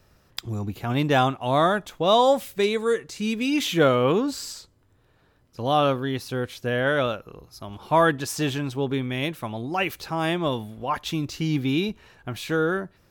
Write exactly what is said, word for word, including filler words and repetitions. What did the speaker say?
we'll be counting down our twelve favorite T V shows. It's a lot of research there. Uh, some hard decisions will be made from a lifetime of watching T V. I'm sure